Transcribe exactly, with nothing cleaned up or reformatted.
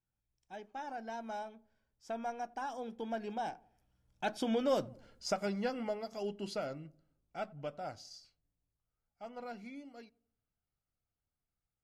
ay para lamang sa mga taong tumalima at sumunod sa kanyang mga kautusan at batas. Ang rahim ay